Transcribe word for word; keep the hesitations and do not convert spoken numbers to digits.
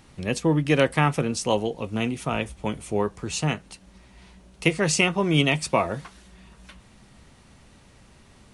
And that's where we get our confidence level of ninety-five point four percent. Take our sample mean x bar,